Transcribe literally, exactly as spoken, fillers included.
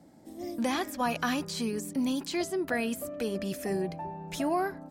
That's why I choose Nature's Embrace baby food. Pure,